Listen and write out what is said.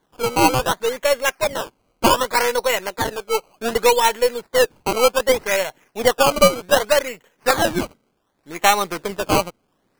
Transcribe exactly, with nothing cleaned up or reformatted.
तुम्हाला असं काहीच लागतं ना, काम करायला नको, यांना काय नको, उंडगं वाढले नुसते उद्या कोंबडे घरघरी सगळं. मी काय म्हणतो तुमचं काम